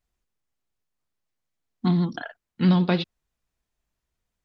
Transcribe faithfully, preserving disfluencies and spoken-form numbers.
Mhm. Non, pas du